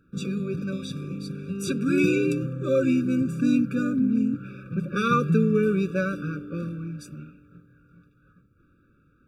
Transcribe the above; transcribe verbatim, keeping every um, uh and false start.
You with no space to breathe or even think of me, without the worry that I always need.